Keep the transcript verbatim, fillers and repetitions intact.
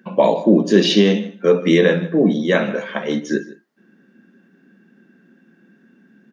保护这些和别人不一样的孩子。